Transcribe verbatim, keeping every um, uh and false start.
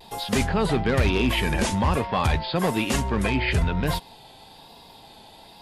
Because a variation has modified some of the information, the message